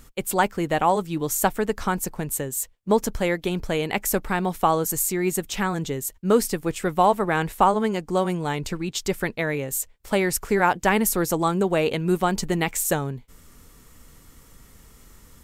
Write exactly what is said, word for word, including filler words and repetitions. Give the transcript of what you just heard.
it's likely that all of you will suffer the consequences. Multiplayer gameplay in Exoprimal follows a series of challenges, most of which revolve around following a glowing line to reach different areas. Players clear out dinosaurs along the way and move on to the next zone.